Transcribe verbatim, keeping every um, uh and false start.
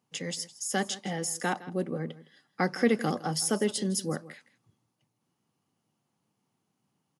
such as Scott Woodward, are critical of Southerton's work.